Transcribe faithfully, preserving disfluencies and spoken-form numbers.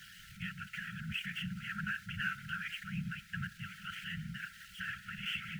yeah, with COVID restrictions, we haven't been able to actually meet them at the office, and uh, so hopefully this year